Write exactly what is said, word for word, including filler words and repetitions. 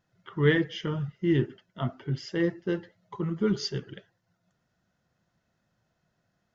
Creature heaved and pulsated convulsively.